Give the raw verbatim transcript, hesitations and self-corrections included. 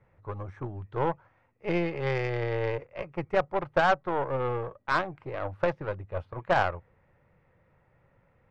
conosciuto e, e che ti ha portato eh, anche a un festival di Castrocaro.